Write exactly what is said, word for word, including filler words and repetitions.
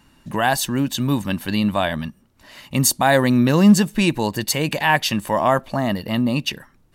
grassroots movement for the environment, inspiring millions of people to take action for our planet and nature.